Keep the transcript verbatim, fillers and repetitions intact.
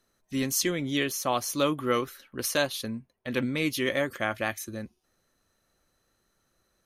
The ensuing years saw slow growth, recession, and a major aircraft accident.